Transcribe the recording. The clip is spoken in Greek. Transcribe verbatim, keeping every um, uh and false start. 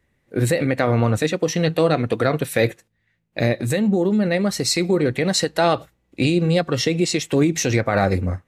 με τα μονοθέσια όπως είναι τώρα με το ground effect, ε, δεν μπορούμε να είμαστε σίγουροι ότι ένα setup ή μια προσέγγιση στο ύψος, για παράδειγμα,